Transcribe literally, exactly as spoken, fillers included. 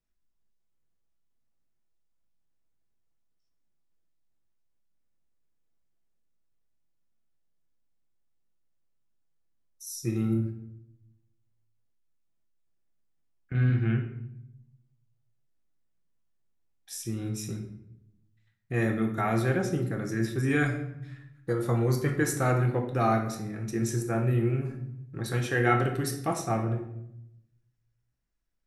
Sim. Uhum. Sim, sim. É, meu caso era assim, cara. Às vezes fazia aquele famoso tempestade no copo da água, assim, né? Não tinha necessidade nenhuma, mas só enxergava depois que passava, né?